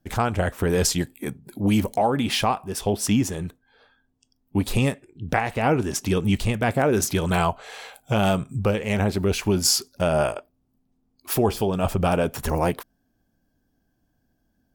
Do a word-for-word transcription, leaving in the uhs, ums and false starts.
the contract for this. You're, we've already shot this whole season. We can't back out of this deal. You can't back out of this deal now. Um, but Anheuser-Busch was uh, forceful enough about it that they were like,